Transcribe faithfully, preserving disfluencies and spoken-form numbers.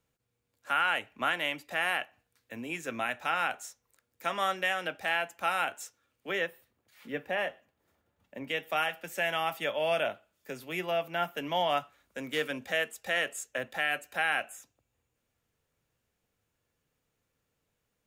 Hi, my name's Pat, and these are my pots. Come on down to Pat's Pots with your pet and get five percent off your order, because we love nothing more than giving pets pets at Pat's Pots.